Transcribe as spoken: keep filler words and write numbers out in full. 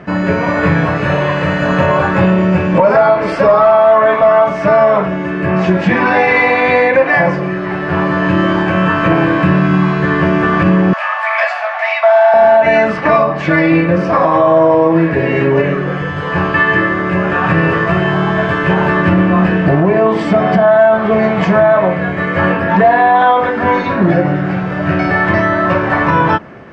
Well, I'm sorry, my son, should you leave and ask me? Mister Peabody's gold train is all we do with. Well, sometimes we travel down the Green River.